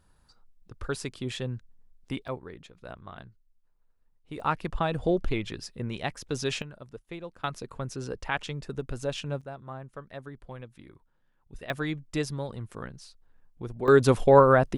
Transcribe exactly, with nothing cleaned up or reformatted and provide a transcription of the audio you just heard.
The persecution, the outrage of that mind. He occupied whole pages in the exposition of the fatal consequences attaching to the possession of that mind from every point of view, with every dismal inference, with words of horror at the